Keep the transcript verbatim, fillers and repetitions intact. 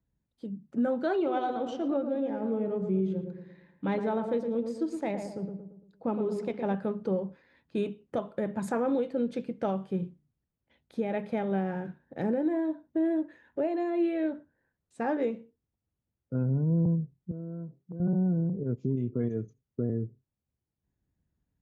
que não ganhou, ela não chegou a ganhar no Eurovision, mas ela fez muito sucesso com a música que ela cantou, que to- eh, passava muito no TikTok, que era aquela "Anana, ah, When are you?", sabe? Ah, ah, ah, eu sei, conheço, conheço.